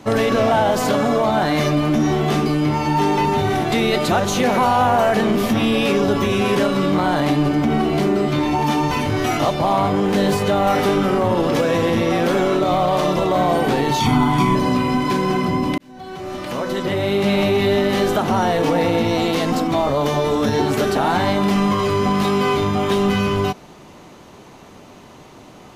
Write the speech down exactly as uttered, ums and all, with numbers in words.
A glass of wine. Do you touch your heart and feel the beat of mine? Upon this darkened roadway, your love will always shine. For today is the highway and tomorrow is the time.